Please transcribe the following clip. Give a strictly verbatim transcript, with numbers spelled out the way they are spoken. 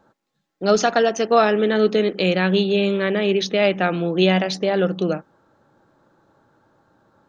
Gauzak aldatzeko ahalmena duten eragileengana iristea eta mugiaraztea lortu da.